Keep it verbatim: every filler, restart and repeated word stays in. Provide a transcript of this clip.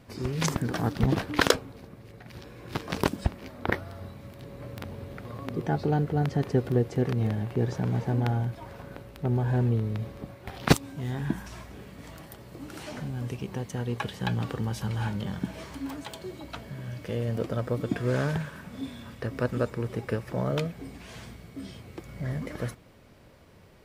Okay, in Ordnung. Kita pelan-pelan saja belajarnya biar sama-sama memahami ya. Nanti kita cari bersama permasalahannya. Oke, untuk trafo kedua dapat empat puluh tiga volt ya,